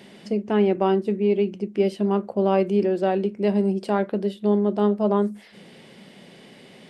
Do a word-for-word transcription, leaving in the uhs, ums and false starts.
Gerçekten yabancı bir yere gidip yaşamak kolay değil. Özellikle hani hiç arkadaşın olmadan falan